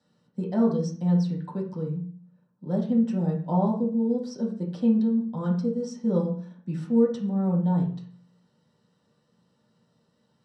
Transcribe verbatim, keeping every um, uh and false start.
The eldest answered quickly, "Let him drive all the wolves of the kingdom onto this hill before tomorrow night."